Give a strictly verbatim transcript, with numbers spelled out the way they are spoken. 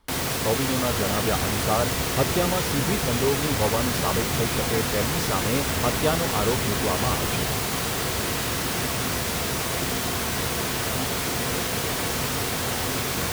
તબીબોના જણાવ્યા અનુસાર હત્યામાં સીધી સંડોવણી હોવાનું સાબિત થઈ શકે તેમની સામે હત્યાનો આરોપ મૂકવામાં આવશે.